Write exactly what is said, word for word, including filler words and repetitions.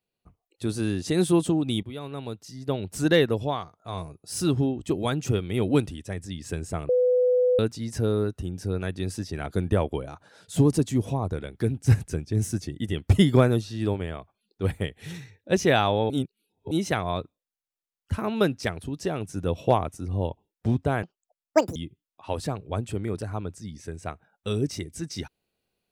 就是先说出你不要那么激动之类的话啊，似乎就完全没有问题在自己身上。而机车停车那件事情啊，更吊诡啊，说这句话的人跟这整件事情一点屁关系都没有。对，而且啊，我你你想啊，他们讲出这样子的话之后，不但问题好像完全没有在他们自己身上，而且自己